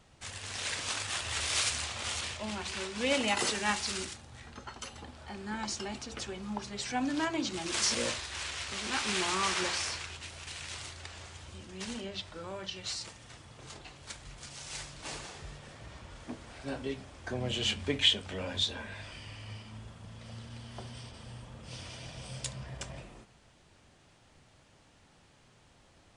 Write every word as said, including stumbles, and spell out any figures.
Oh, I really have to write him a nice letter to him. Who's this from? The management? Yeah. Isn't that marvellous? It really is gorgeous. That did come as a big surprise, then.